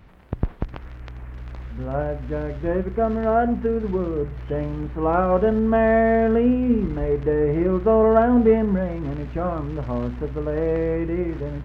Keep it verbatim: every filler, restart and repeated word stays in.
Blackjack David come riding through the woods, singing so loud and merrily, he made the hills all around him ring, and he charmed the hearts of the ladies, and